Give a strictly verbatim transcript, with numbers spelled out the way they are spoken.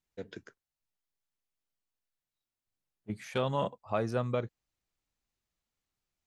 yaptık. Peki şu an o Heisenberg